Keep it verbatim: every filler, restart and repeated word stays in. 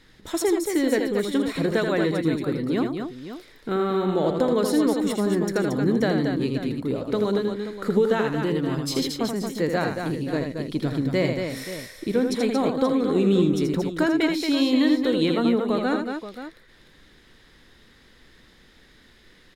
퍼센트 같은 것이 좀 다르다고 알려지고 있거든요. 어, 뭐 어떤 것은 뭐 구십 퍼센트가 넘는다는 얘기도 있고요. 어떤 거는 그보다 안 되는 뭐 칠십 퍼센트대다 얘기가 있기도 한데 이런 차이가 어떤 의미인지 독감 백신은 또 예방 효과가